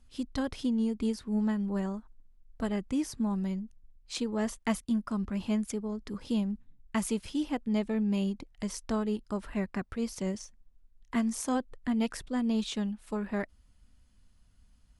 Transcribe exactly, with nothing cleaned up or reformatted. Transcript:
He thought he knew this woman well, but at this moment she was as incomprehensible to him as if he had never made a study of her caprices and sought an explanation for her